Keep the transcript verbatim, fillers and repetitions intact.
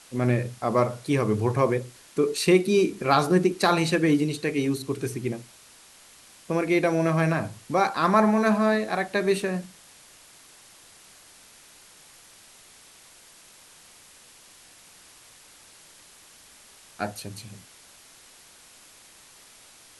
মানে আবার কি হবে, ভোট হবে, তো সে কি রাজনৈতিক চাল হিসেবে এই জিনিসটাকে ইউজ করতেছে কিনা? তোমার কি এটা মনে হয় না? বা আমার মনে হয় আরেকটা বিষয়। আচ্ছা আচ্ছা।